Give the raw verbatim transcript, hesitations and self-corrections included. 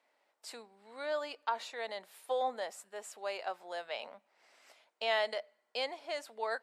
to really usher in in fullness this way of living. And in his work